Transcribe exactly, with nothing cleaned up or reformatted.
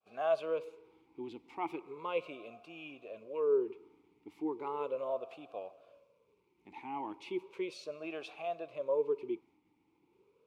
of Nazareth, who was a prophet mighty in deed and word before God and all the people, and how our chief priests and leaders handed him over to be